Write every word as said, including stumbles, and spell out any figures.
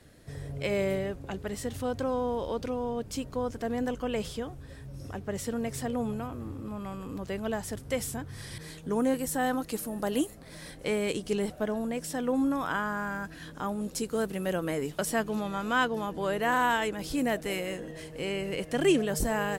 Eh, al parecer fue otro, otro chico también del colegio, al parecer un exalumno, no, no, no tengo la certeza. Lo único que sabemos es que fue un balín eh, y que le disparó un exalumno a, a un chico de primero medio. O sea, como mamá, como apoderada, imagínate, eh, es terrible, o sea...